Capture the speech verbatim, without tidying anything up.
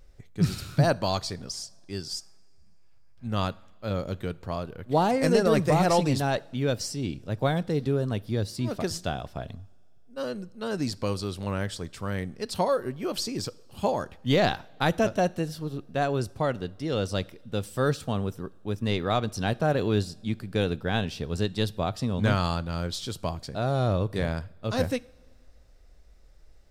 because bad boxing is is not a, a good project. Why are and they then, doing like, boxing they had all these... and not U F C? Like, why aren't they doing like U F C well, style fighting? None, none of these bozos want to actually train. It's hard. U F C is hard. Yeah, I thought uh, that this was that was part of the deal. Is like the first one with with Nate Robinson. I thought it was you could go to the ground and shit. Was it just boxing only? No, no, it was just boxing. Oh, okay. Yeah, okay. I think